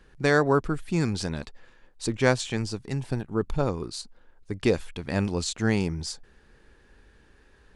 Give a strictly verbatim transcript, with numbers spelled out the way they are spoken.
There were perfumes in it, suggestions of infinite repose, the gift of endless dreams.